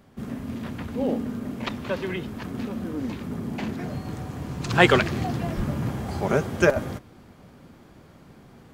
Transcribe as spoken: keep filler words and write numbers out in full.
おう、久しぶり。久しぶり。はい、これ。これって。